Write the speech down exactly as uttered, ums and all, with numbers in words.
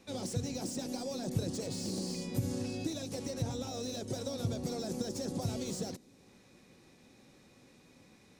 Se diga, se acabó la estrechez. Dile al que tienes al lado, dile, perdóname, pero la estrechez para mí se acabó.